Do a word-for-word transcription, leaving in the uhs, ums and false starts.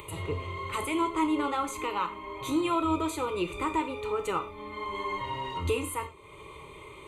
作「風の谷のナウシカ」が金曜ロードショーに再び登場。原作